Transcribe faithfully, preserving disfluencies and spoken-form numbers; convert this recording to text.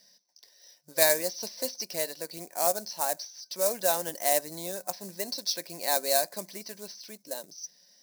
Various sophisticated-looking urban types stroll down an avenue of a vintage-looking area completed with street lamps.